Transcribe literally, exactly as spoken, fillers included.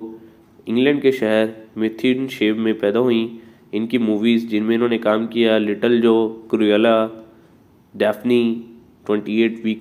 England के शहर मिथिनशेव में पैदा हुई। इनकी मूवीज़ जिनमें इन्होंने काम किया लिटिल जो, क्रूएला, डैफ्नी, ट्वेंटी एट वीक